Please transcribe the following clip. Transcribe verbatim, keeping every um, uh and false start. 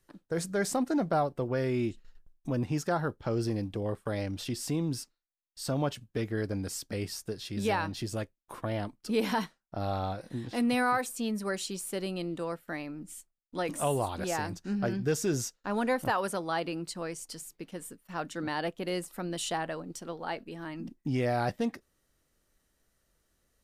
There's there's something about the way when he's got her posing in door frames, she seems so much bigger than the space that she's yeah. in. She's like cramped. Yeah. Uh, and there are scenes where she's sitting in door frames. Like a lot of yeah. scenes. Mm-hmm. Like this is. I wonder if that was a lighting choice, just because of how dramatic it is from the shadow into the light behind. Yeah, I think.